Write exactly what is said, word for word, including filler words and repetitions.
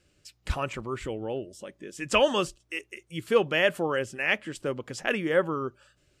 controversial roles like this. It's almost, it, it, you feel bad for her as an actress, though, because how do you ever